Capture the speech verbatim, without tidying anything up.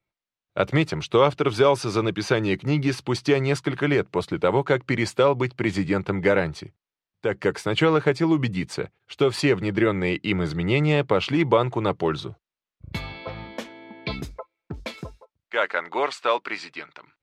Отметим, что автор взялся за написание книги спустя несколько лет после того, как перестал быть президентом Гаранти, так как сначала хотел убедиться, что все внедренные им изменения пошли банку на пользу. Как Ангор стал президентом?